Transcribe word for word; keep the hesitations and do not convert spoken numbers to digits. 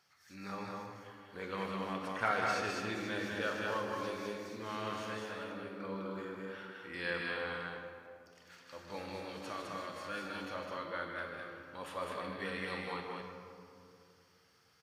No, nigga on some kind of shit, nigga, that got one, nigga, you know what I'm saying? Nigga know what it is. Yeah, man. So boom, we're gonna talk, talk, today we're gonna talk, talk, goddamn, motherfucker, N B A young boy.